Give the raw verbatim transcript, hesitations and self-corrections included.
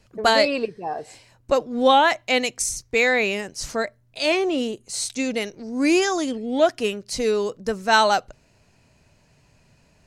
It but, really does. But what an experience for any student really looking to develop